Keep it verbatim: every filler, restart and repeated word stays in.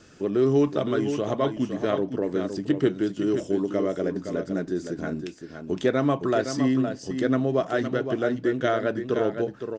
go le ho tsamaiswa ha bakudi ka haro province ke phephetso e kgolo ka baka la ditsela tsena tse seng hantle go kena mapolasing go kena mo baahi ba phelang teng ka hara ditoropo